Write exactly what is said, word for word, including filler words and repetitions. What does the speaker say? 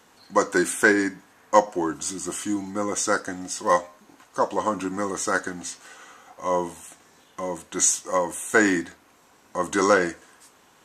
but they fade upwards. There's a few milliseconds, well, a couple of hundred milliseconds of of dis, of fade, of delay